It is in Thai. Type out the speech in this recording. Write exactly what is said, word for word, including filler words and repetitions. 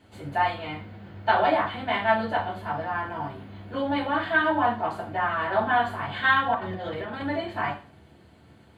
สินใจไงแต่ว่าอยากให้แม็กรู้จักรักษาเวลาหน่อยรู้ไหมว่าห้าวันต่อสัปดาห์แล้วมาสายห้าวันเลยแล้วไม่ไม่ได้สาย